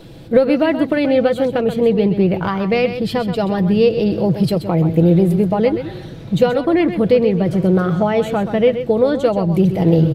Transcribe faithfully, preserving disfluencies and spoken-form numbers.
রবিবার দুপুরে নির্বাচন কমিশনে বিএনপির আয় ব্যয়ের হিসাব জমা দিয়ে এই অভিযোগ করেন তিনি। রিজভী বলেন, জনগণের ভোটে নির্বাচিত না হওয়ায় সরকারের কোনো জবাবদিহিতা নেই।